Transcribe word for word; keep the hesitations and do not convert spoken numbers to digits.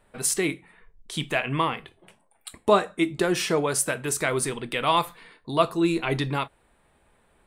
the state. Keep that in mind. But it does show us that this guy was able to get off. Luckily, I did not